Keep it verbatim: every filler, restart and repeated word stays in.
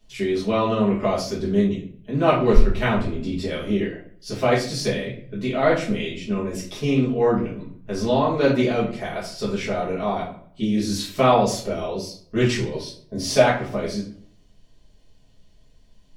History is well known across the Dominion, and not worth recounting in detail here. Suffice to say that the Archmage, known as King Orgnum, has long led the outcasts of the Shrouded Isle. He uses foul spells, rituals, and sacrifices